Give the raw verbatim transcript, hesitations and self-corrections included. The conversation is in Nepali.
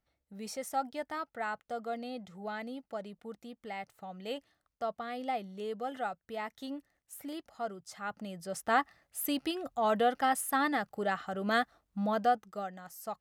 विशेषज्ञता प्राप्त गर्ने ढुवानी परिपूर्ति प्लेटफर्मले तपाईँलाई लेबल र प्याकिङ स्लिपहरू छाप्ने जस्ता सिपिङ अर्डरका साना कुराहरूमा मद्दत गर्न सक्छ।